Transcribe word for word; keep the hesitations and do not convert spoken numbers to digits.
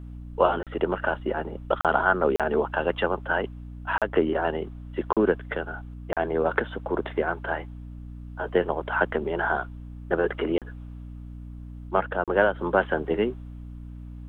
وأنا سيدي مركز يعني بقارعنا ويعني وكاجا جبنتاي حاجة يعني سكورة كنا يعني وكسر كورة في عنتاي هذين نقطة حاجة منها نبات كلية مركز مجال سنباسن دقي